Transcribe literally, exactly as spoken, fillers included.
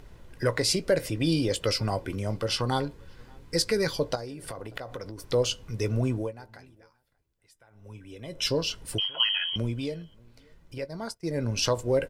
Lo que sí percibí, y esto es una opinión personal, es que D J I fabrica productos de muy buena calidad. Están muy bien hechos, funcionan muy bien y además tienen un software